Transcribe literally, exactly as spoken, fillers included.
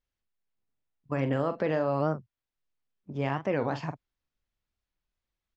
Bueno, pero ya, pero vas a,